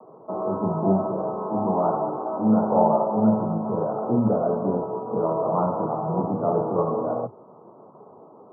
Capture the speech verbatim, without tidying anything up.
es un búnker, un oasis, una cola, una trinchera, un garatge per als amants de la música electrònica.